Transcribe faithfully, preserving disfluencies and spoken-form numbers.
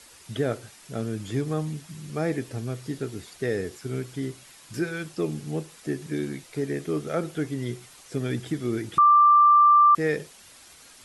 じゃあ、あの、じゅうまんマイル溜まっていたとして、そのうちずーっと持ってるけれど、ある時にその一部、一部で